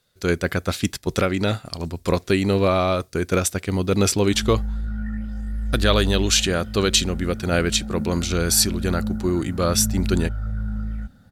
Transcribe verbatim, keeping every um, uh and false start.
To je taká tá fit potravina, alebo proteínová, to je teraz také moderné slovíčko. A ďalej nelúštia, to väčšinou býva ten najväčší problém, že si ľudia nakupujú iba s týmto ne...